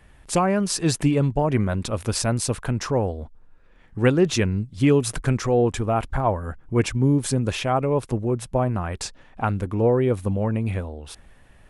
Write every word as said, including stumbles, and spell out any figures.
Science is the embodiment of the sense of control. Religion yields the control to that power which moves in the shadow of the woods by night and the glory of the morning hills.